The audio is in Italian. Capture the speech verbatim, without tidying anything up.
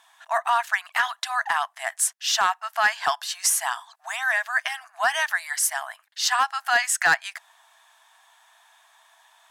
or offering outdoor outfits, Shopify helps you sell. Wherever and whatever you're selling, Shopify's got you.